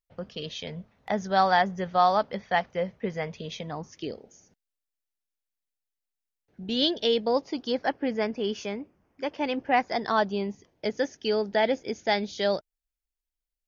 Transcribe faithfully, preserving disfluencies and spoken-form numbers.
application, as well as develop effective presentational skills. Being able to give a presentation that can impress an audience is a skill that is essential